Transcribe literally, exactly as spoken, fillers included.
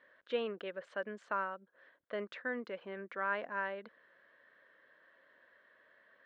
Jane gave a sudden sob, then turned to him dry-eyed.